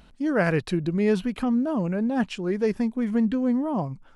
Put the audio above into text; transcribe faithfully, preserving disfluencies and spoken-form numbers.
Your attitude to me has become known, and naturally they think we've been doing wrong.